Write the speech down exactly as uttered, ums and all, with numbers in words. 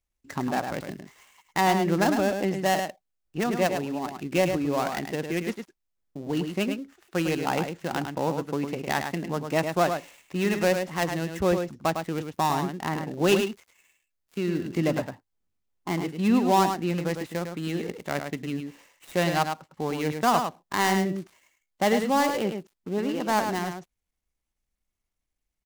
become that person. And remember is that you don't get what you want. You get who you are. And so if you're just waiting for your life to unfold before you take action, well, guess what? The universe has no choice but to respond and wait to deliver. And if you want the universe to show up for you, it starts with you showing up for yourself. And that is why it's really about now